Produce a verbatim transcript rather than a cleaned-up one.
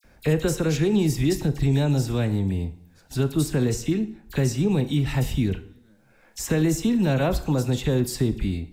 Это сражение известно тремя названиями – Зату-Салясиль, Казима и Хафир. Салясиль на арабском означают «цепи».